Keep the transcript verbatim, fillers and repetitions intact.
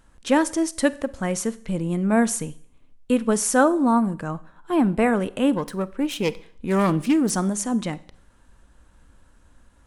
Justice took the place of pity and mercy. It was so long ago, I am barely able to appreciate your own views on the subject.